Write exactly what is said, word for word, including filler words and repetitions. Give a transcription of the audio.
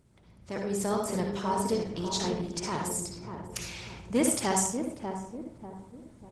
that results in a positive H I V test. This test